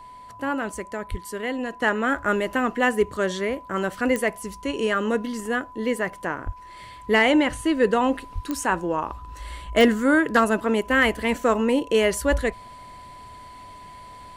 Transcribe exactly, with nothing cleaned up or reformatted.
Tant dans le secteur culturel, notamment en mettant en place des projets, en offrant des activités et en mobilisant les acteurs. La M R C veut donc tout savoir. Elle veut, dans un premier temps, être informée et elle souhaite